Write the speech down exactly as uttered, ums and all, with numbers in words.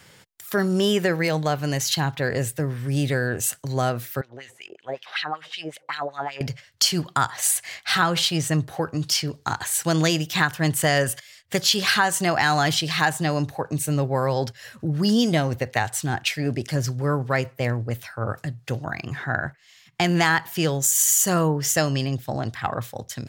For me, the real love in this chapter is the reader's love for Lizzie, like how she's allied to us, how she's important to us. When Lady Catherine says that she has no allies, she has no importance in the world, we know that that's not true because we're right there with her, adoring her. And that feels so, so meaningful and powerful to me.